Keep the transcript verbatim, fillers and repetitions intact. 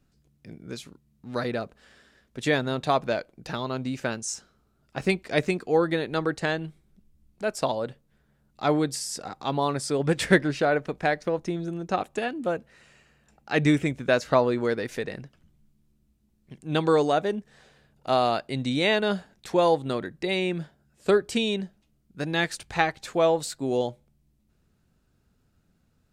this write-up. But yeah, and then on top of that, talent on defense. I think I think Oregon at number ten, that's solid. I would, I'm honestly a little bit trigger shy to put Pac twelve teams in the top ten, but I do think that that's probably where they fit in. Number eleven, uh, Indiana. twelve, Notre Dame. thirteen, the next Pac twelve school.